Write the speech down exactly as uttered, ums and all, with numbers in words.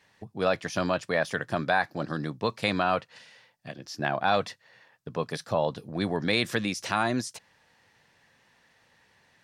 We liked her so much, we asked her to come back when her new book came out, and it's now out. The book is called We Were Made for These Times.